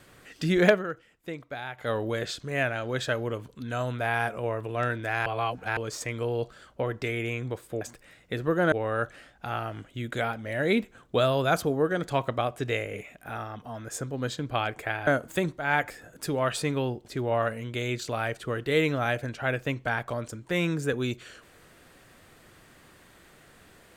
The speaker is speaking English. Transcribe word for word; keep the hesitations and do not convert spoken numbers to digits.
Do you ever think back or wish, man, I wish I would have known that or have learned that while I was single or dating before? Is we're gonna or um, you got married? Well, that's what we're gonna talk about today um, on the Simple Mission Podcast. Uh, think back to our single, to our engaged life, to our dating life, and try to think back on some things that we